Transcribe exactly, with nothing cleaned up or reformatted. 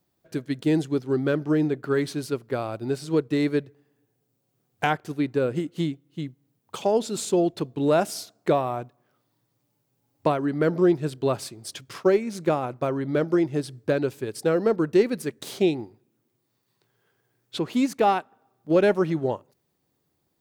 It begins with remembering the graces of God. And this is what David actively does. He, he, he calls his soul to bless God by remembering his blessings, to praise God by remembering his benefits. Now remember, David's a king. So he's got whatever he wants.